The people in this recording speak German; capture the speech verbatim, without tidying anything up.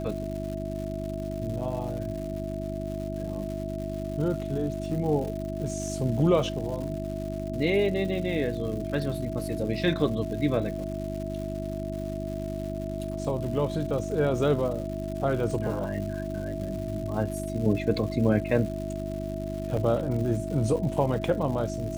Nein. Ja. Wirklich? Timo ist zum Gulasch geworden? Nee, nee, nee, nee. Also, ich weiß nicht, was nicht passiert ist, aber die Schildkrötensuppe, die war lecker. Achso, du glaubst nicht, dass er selber Teil der Suppe war? Nein, nein, nein, nein. Niemals, Timo. Ich würde doch Timo erkennen. Ja, aber in, in Suppenform erkennt man meistens